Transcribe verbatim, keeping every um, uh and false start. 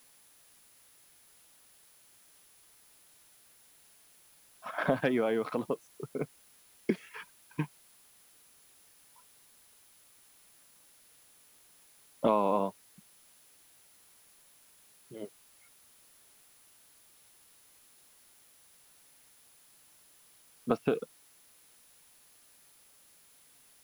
أيوه، أيوه خلاص. آه، آه. إمم. بس